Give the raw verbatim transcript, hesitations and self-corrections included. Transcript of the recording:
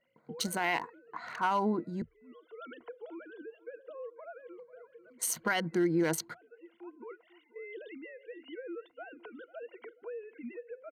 which is uh, how you spread through U S